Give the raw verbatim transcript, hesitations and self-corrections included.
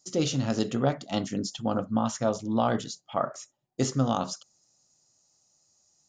The station has a direct entrance to one of Moscow's largest parks, Ismailovsky.